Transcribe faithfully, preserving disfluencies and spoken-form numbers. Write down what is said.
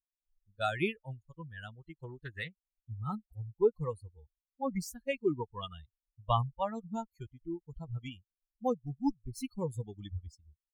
গাড়ীৰ অংশটো মেৰামতি কৰোঁতে যে ইমান কমকৈ খৰচ হ'ব মই বিশ্বাসেই কৰিব পৰা নাই। বাম্পাৰত হোৱা ক্ষতিটোৰ কথা ভাবি মই বহুত বেছি খৰচ হ'ব বুলি ভাবিছিলোঁ।